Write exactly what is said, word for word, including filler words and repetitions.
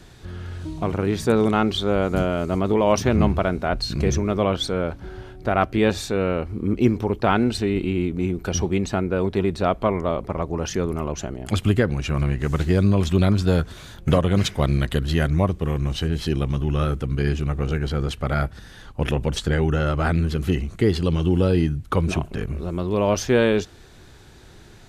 El registre de donants de, de, de medul·la òssia no emparentats, que és una de les eh, teràpies eh, importants i, i, i que sovint s'han d'utilitzar per, la, per la curació d'una leucèmia. Expliquem-ho això una mica, perquè hi ha els donants d'òrgans quan aquests ja han mort, però no sé si la medul·la també és una cosa que s'ha d'esperar o te la pots treure abans, en fi, què és la medul·la i com s'obté? No, la medul·la òssia és